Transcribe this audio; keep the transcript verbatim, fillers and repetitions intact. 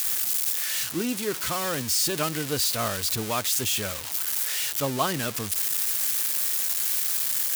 Leave your car and sit under the stars to watch the show. The lineup of